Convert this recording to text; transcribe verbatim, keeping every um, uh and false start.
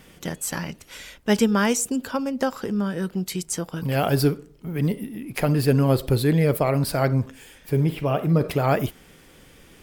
der Zeit? Weil die meisten kommen doch immer irgendwie zurück. Ja, also wenn ich, ich kann das ja nur aus persönlicher Erfahrung sagen, für mich war immer klar, ich